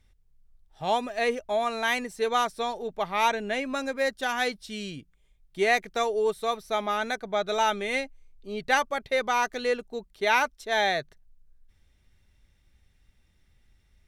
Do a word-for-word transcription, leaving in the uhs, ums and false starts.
हम एहि ऑनलाइन सेवासँ उपहार नहि मँगबय चाहैत छी किएक तँ ओसभ समानक बदलामे ईंटा पठेबाक लेल कुख्यात छथि।